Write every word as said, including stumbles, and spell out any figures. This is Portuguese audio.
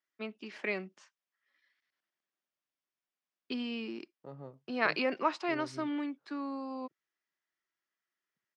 muito diferente. E, Aham. yeah, Pois, e eu lá está, eu não sou imagino. muito